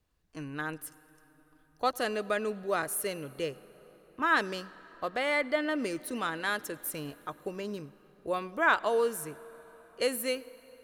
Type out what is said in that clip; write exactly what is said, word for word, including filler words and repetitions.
nnant. Kɔtɔ ne ba no bu ase no dɛ, maame, ɔbɛyɛ dɛ na metum anantete akɔmanyim wɔ mbrɛ a ɔwɔ dze eze